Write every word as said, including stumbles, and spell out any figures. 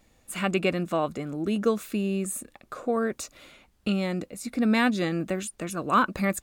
had to get involved in legal fees, court, and as you can imagine, there's there's a lot. Parents